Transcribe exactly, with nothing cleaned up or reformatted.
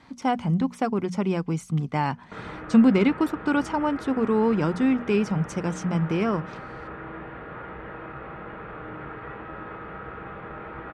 차 단독 사고를 처리하고 있습니다. 중부 내륙고속도로 창원 쪽으로 여주 일대의 정체가 심한데요.